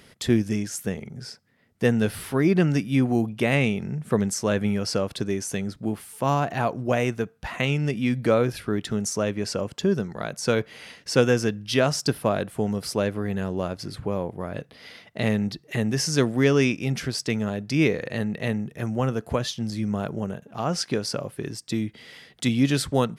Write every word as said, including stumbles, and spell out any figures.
to these things, then the freedom that you will gain from enslaving yourself to these things will far outweigh the pain that you go through to enslave yourself to them, right? So so there's a justified form of slavery in our lives as well, right? And and this is a really interesting idea. And and and one of the questions you might want to ask yourself is, do do you just want